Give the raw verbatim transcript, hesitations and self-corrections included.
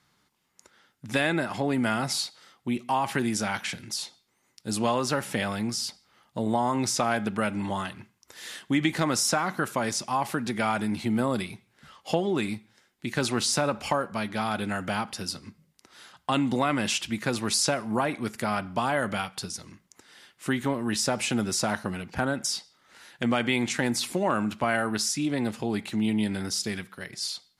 Then at Holy Mass, we offer these actions, as well as our failings, alongside the bread and wine. We become a sacrifice offered to God in humility, holy because we're set apart by God in our baptism, unblemished because we're set right with God by our baptism, frequent reception of the sacrament of penance, and by being transformed by our receiving of Holy Communion in a state of grace.